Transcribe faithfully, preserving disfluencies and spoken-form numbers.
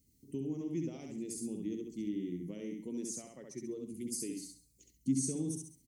uma novidade nesse modelo que vai começar a partir do ano de vinte e seis, que são os